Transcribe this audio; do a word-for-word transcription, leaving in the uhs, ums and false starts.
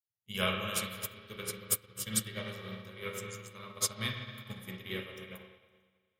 Hi ha algunes infraestructures i construccions lligades a l'anterior usos de l'embassament que convindria retirar.